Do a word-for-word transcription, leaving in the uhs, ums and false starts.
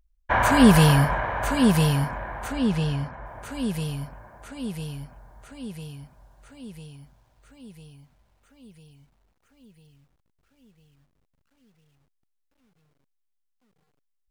Preview, preview, preview, preview, preview, preview, preview, preview, preview, preview, preview.